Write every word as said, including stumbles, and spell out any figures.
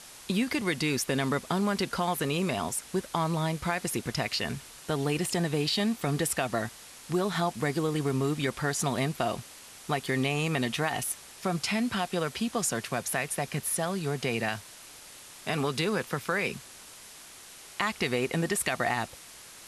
You could reduce the number of unwanted calls and emails with online privacy protection. The latest innovation from Discover will help regularly remove your personal info, like your name and address, from ten popular people search websites that could sell your data. And we'll do it for free. Activate in the Discover app.